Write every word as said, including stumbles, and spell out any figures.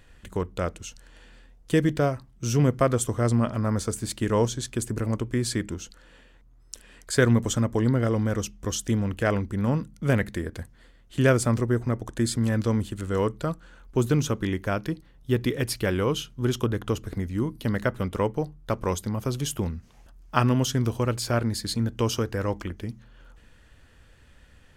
τους. Και έπειτα ζούμε πάντα στο χάσμα ανάμεσα στις κυρώσεις και στην πραγματοποίησή τους. Ξέρουμε πως ένα πολύ μεγάλο μέρος προστίμων και άλλων ποινών δεν εκτείεται. Χιλιάδες άνθρωποι έχουν αποκτήσει μια ενδόμηχη βεβαιότητα πως δεν τους απειλεί κάτι, γιατί έτσι κι αλλιώς βρίσκονται εκτός παιχνιδιού και με κάποιον τρόπο τα πρόστιμα θα σβηστούν. Αν όμως η ενδοχώρα της άρνησης είναι τόσο ετερόκλητη,